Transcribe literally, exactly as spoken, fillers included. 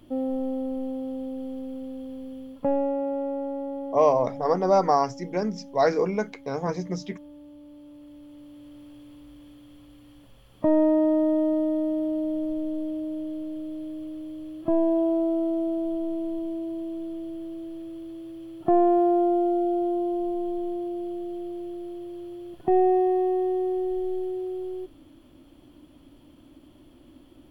اه احنا عملنا بقى مع ستيف براندز، وعايز اقول لك يعني احنا نسيتنا ستريك.